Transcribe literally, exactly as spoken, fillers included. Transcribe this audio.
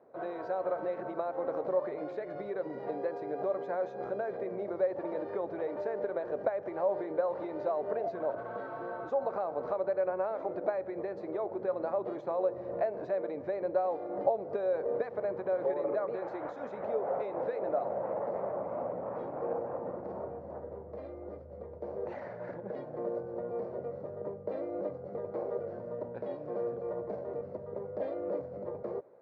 De zaterdag negentien maart wordt er getrokken in Seksbieren in Densingen Dorpshuis, geneukt in Nieuwe Wetering in het Cultureel Centrum en gepijpt in Hoven in België in zaal Prinsenhof. Zondagavond gaan we naar Den Haag om te pijpen in Dancing Joke Hotel in de Houtrusthallen en zijn we in Veenendaal om te beffen en te neuken in Down Dancing Suzy Q in Veenendaal.